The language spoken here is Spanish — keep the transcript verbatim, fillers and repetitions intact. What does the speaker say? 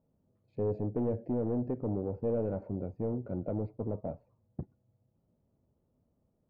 Se desempeña activamente como vocera de la Fundación Cantamos por la Paz.